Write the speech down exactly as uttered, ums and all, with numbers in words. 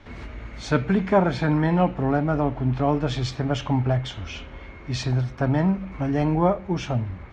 S'aplica recentment el problema del control de sistemes complexos, i certament la llengua ho són.